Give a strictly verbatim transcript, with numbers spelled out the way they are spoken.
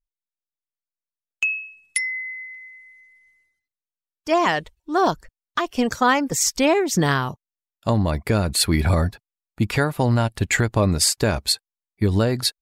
Dad, look, I can climb the stairs now. Oh my God, sweetheart. Be careful not to trip on the steps. Your legs